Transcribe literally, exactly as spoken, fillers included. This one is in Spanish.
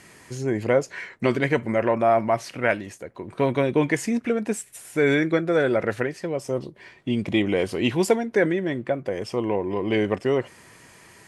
ese disfraz, no tienes que ponerlo nada más realista. Con, con- con- con que simplemente se den cuenta de la referencia va a ser increíble eso. Y justamente a mí me encanta eso, lo, lo, lo divertido